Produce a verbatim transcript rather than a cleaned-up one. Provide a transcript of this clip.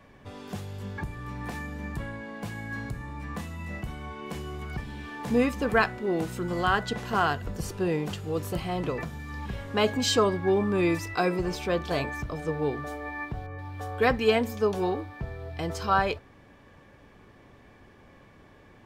Move the wrap wool from the larger part of the spoon towards the handle, making sure the wool moves over the thread length of the wool. Grab the ends of the wool and tie